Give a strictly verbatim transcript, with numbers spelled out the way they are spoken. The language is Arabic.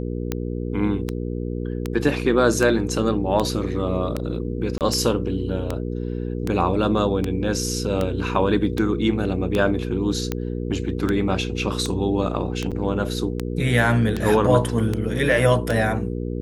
مم. بتحكي بقى ازاي الإنسان المعاصر آه، بيتأثر بال بالعولمة، وإن الناس آه، اللي حواليه بيدوله قيمة لما بيعمل فلوس، مش بيدوله قيمة عشان شخصه هو أو عشان هو نفسه. ايه يا عم هو لما الاحباط ت- وال ايه العياط ده يا عم؟